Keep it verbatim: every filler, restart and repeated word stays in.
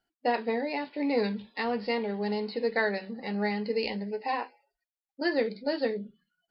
That very afternoon Alexander went into the garden and ran to the end of the path. "Lizard, Lizard!"